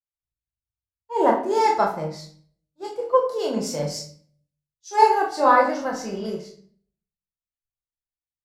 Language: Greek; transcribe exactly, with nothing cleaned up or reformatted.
Έλα, τι έπαθες? Γιατί κοκκίνησες? Σου έγραψε ο Άγιος Βασίλης?